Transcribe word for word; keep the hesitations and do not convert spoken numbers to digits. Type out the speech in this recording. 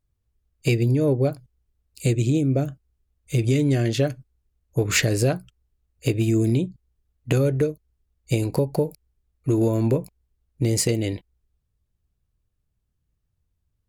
ebinyoobwa, ebihimba, ebyenyanja, obushaza, ebiyuuni, doodo, enkoko, ruwombo n'enseenene.